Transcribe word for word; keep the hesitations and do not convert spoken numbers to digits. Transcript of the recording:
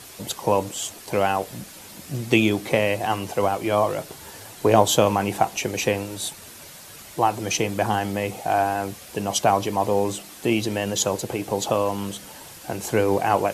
clubs throughout the U K and throughout Europe. We also manufacture machines like the machine behind me, uh, the nostalgia models. These are mainly sold to people's homes and through outlet